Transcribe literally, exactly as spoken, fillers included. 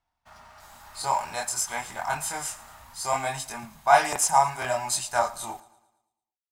So, und jetzt ist gleich wieder Anpfiff. So, und wenn ich den Ball jetzt haben will, dann muss ich da so